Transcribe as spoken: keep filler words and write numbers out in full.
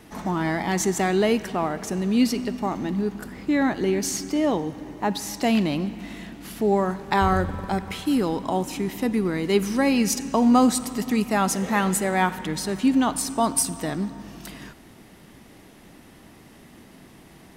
choir, as is our lay clerks and the music department, who currently are still abstaining for our appeal all through February. They've raised almost the three thousand pounds thereafter, so if you've not sponsored them,